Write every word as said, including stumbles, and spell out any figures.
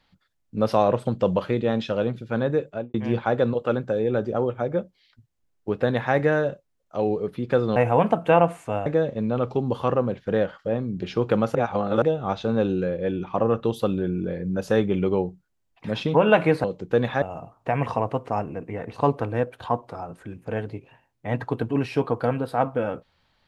ناس اعرفهم طباخين يعني شغالين في فنادق، قال لي دي مم. حاجه، النقطه اللي انت قايلها دي اول حاجه. وتاني حاجه، او في كذا نقطه. اي، هو انت بتعرف آه، حاجه ان انا اكون مخرم الفراخ فاهم بشوكه مثلا او حاجه عشان ال- الحراره توصل للنسايج اللي جوه. ماشي. بقول لك ايه، صح، نقطه تاني حاجه. آه، تعمل خلطات على يعني الخلطه اللي هي بتتحط على في الفراخ دي. يعني انت كنت بتقول الشوكه والكلام ده ساعات